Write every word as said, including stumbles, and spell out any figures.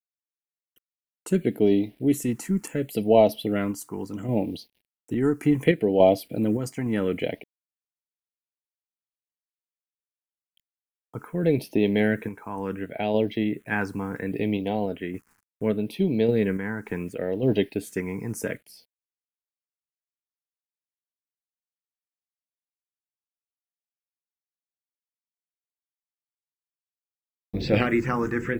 Typically, we see two types of wasps around schools and homes, the European paper wasp and the western yellowjacket. According to the American College of Allergy, Asthma, and Immunology, more than two million Americans are allergic to stinging insects. So how do you tell the difference